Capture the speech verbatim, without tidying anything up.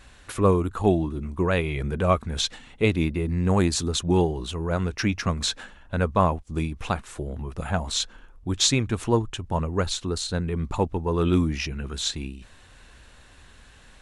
It flowed cold and grey in the darkness, eddied in noiseless whirls around the tree trunks and about the platform of the house, which seemed to float upon a restless and impalpable illusion of a sea.